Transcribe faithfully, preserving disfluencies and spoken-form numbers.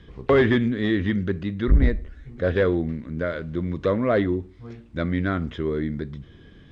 Oi sin sin petit durmiet, casa un da du mutau layu, da minanzo in petit